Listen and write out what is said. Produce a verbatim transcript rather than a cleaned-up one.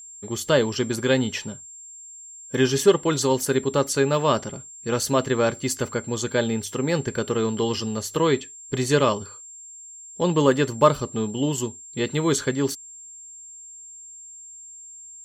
густая уже безгранична. Режиссер пользовался репутацией новатора и, рассматривая артистов как музыкальные инструменты, которые он должен настроить, презирал их. Он был одет в бархатную блузу, и от него исходил